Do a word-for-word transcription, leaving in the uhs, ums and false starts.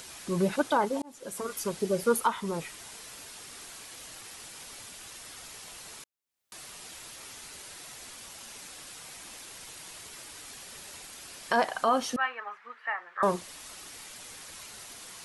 وبيحطوا عليها صلصة كده، صوص أحمر. اه اه شوية مظبوط فعلا. اه